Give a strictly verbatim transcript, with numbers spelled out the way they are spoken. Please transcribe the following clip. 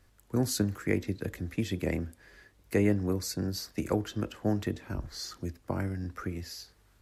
Wilson created a computer game, Gahan Wilson's The Ultimate Haunted House, with Byron Preiss.